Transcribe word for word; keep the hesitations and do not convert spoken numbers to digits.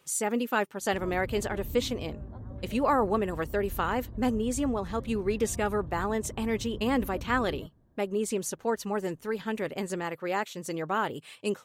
seventy-five percent of Americans are deficient in. If you are a woman over thirty-five, magnesium will help you rediscover balance, energy, and vitality. Magnesium supports more than three hundred enzymatic reactions in your body, including